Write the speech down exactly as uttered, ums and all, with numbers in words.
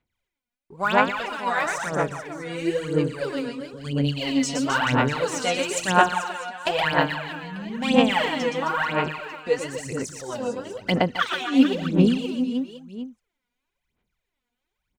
Right before I started really, really leaning into my real estate stuff, and man, did my business explode. And, and I didn't even mean